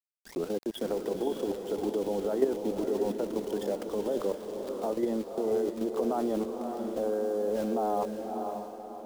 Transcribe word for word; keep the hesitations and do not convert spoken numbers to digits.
autobusów, przebudową zajezdni, budową centrum przesiadkowego, a więc wykonaniem na